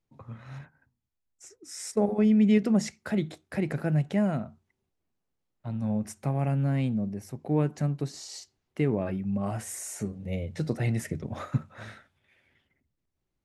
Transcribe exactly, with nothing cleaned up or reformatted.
そそういう意味で言うと、まあ、しっかりきっかり書かなきゃ、あの、伝わらないので、そこはちゃんと知ってはいますね。ちょっと大変ですけど。